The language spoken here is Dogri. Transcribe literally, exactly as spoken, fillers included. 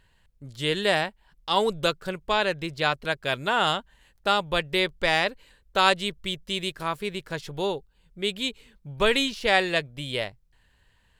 जेल्लै अऊं दक्खन भारत दी जातरा करना आं तां बड्डे पैह्‌र ताजी पीह्‌ती दी कॉफी दी खशबोऽ मिगी बड़ी शैल लगदी ऐ।